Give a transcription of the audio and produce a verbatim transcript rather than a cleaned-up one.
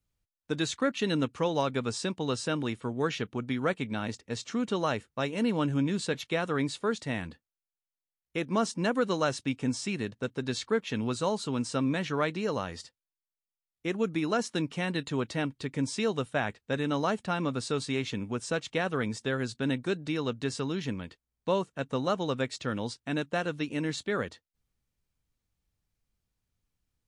The description in the prologue of a simple assembly for worship would be recognized as true to life by anyone who knew such gatherings firsthand. It must nevertheless be conceded that the description was also in some measure idealized. It would be less than candid to attempt to conceal the fact that in a lifetime of association with such gatherings there has been a good deal of disillusionment, both at the level of externals and at that of the inner spirit.